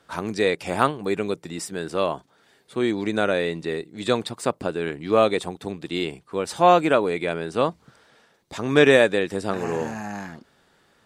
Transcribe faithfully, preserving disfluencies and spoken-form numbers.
강제 개항 뭐 이런 것들이 있으면서 소위 우리나라의 이제 위정 척사파들 유학의 정통들이 그걸 서학이라고 얘기하면서 박멸해야 될 대상으로 아...